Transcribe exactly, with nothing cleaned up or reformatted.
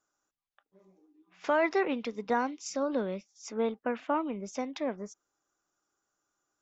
Further into the dance, soloists will perform in the center of the stage.